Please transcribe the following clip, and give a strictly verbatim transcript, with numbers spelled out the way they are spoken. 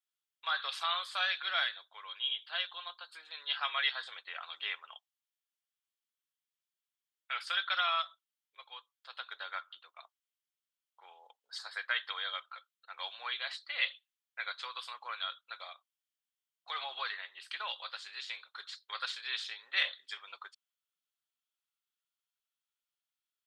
まあ、えっと、さんさいぐらいの頃に太鼓の達人にはまり始めて、あのゲームの。なんかそれから、まあ、こう、叩く打楽器とか、こう、させたいって親がかなんか思い出して、なんかちょうどその頃には、なんか、これも覚えてないんですけど、私自身が口、私自身で自分の口